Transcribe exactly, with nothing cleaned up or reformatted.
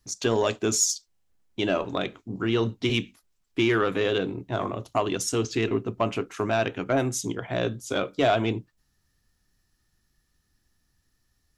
still like this, you know, like real deep fear of it. And I don't know, it's probably associated with a bunch of traumatic events in your head. So yeah, I mean,